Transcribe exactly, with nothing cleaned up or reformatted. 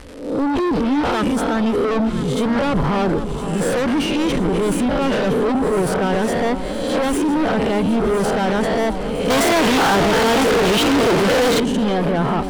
Pakistani film जिंदा भाग सर्वश्रेष्ठ विदेशी भाषा फिल्म पुरस्कार आस्तै छियासीवें अकैडमी पुरस्कार आस्तै कैसा भी आधिकारिक प्रदर्शन को दिखाया गया।